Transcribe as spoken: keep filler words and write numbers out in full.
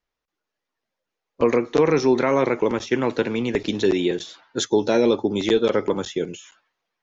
El rector resoldrà la reclamació en el termini de quinze dies, escoltada la Comissió de Reclamacions.